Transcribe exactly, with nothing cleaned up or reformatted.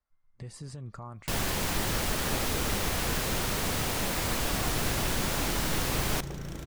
This is in contrast.